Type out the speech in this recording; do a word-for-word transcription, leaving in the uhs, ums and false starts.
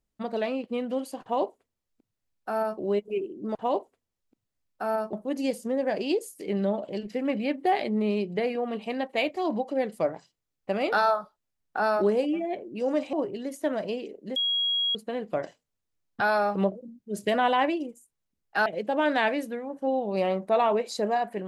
هما طالعين الاتنين دول صحاب اه ومحاب. اه المفروض ياسمين رئيس ان هو الفيلم بيبدأ ان ده يوم الحنة بتاعتها وبكرة الفرح. تمام. اه اه وهي يوم الحنة لسه ما ايه لسه فستان الفرح. اه المفروض فستان على العريس. اه طبعا العريس ظروفه يعني طالعة وحشة بقى في